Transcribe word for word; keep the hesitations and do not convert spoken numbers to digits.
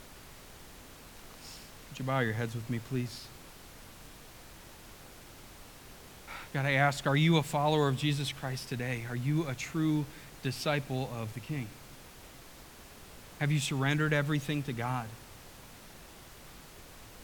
Would you bow your heads with me, please? God, I ask, are you a follower of Jesus Christ today? Are you a true disciple of the King? Have you surrendered everything to God?